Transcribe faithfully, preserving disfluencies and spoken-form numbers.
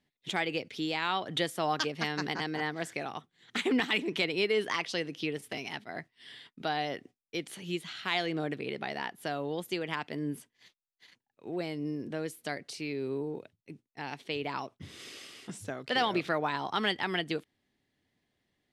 to try to get pee out just so I'll give him an M and M or Skittle. I'm not even kidding. It is actually the cutest thing ever. But it's he's highly motivated by that. So we'll see what happens when those start to uh, fade out. So cute. But that won't be for a while. I'm gonna I'm gonna do it